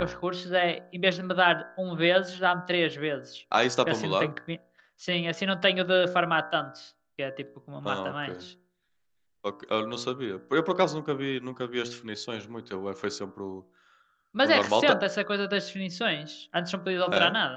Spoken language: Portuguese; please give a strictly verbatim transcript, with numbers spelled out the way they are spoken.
os recursos é, em vez de me dar um vezes, dá-me três vezes. Ah, isso dá para mudar? Que... Sim, assim não tenho de farmar tantos, que é tipo como mata ah, okay. mais. Okay. Eu não sabia. Eu por acaso nunca vi, nunca vi as definições muito, eu foi sempre o... Mas o é normal. Recente essa coisa das definições, antes não podias alterar é. nada.